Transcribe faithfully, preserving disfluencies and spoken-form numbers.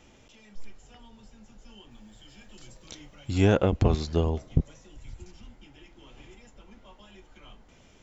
я опоздал